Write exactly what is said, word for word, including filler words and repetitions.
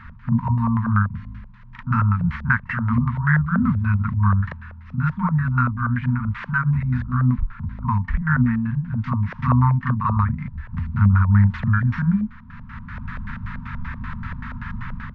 from all over um, spectrum of grooves, as it were. So this one is a version of a seventies group called Pyramid, and so Salon for Body, um, by Lance Ferguson.